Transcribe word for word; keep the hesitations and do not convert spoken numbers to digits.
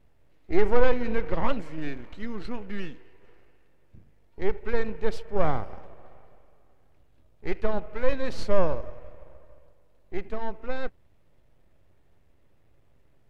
Et voilà une grande ville qui aujourd'hui est pleine d'espoir, est en plein essor, est en plein